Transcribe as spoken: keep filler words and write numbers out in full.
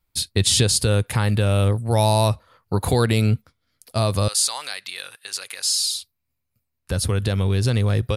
it's just a kind of raw recording of a song idea is, I guess that's what a demo is anyway. But